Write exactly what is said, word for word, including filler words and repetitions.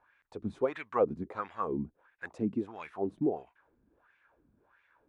to persuade her brother to come home and take his wife once more.